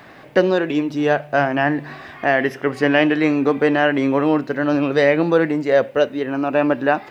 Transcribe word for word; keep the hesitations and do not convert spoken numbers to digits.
പെട്ടെന്ന് റിഡീം ചെയ്യുക. ഞാൻ ഡിസ്ക്രിപ്ഷനിൽ അതിൻ്റെ ലിങ്കും പിന്നെ റിഡീം കോഡും കൊടുത്തിട്ടുണ്ട്. നിങ്ങൾ വേഗം പോയി റിഡീം ചെയ്യുക. എപ്പോഴാണ് തീരണമെന്ന് പറയാൻ പറ്റില്ല.